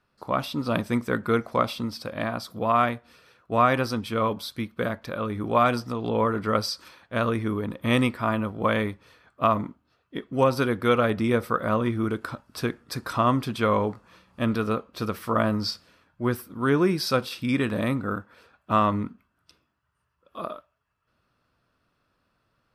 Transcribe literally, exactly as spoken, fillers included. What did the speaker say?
questions. I think they're good questions to ask. Why, why doesn't Job speak back to Elihu? Why doesn't the Lord address Elihu in any kind of way? Um, it, was it a good idea for Elihu to to to come to Job and to the to the friends with really such heated anger? Um, uh,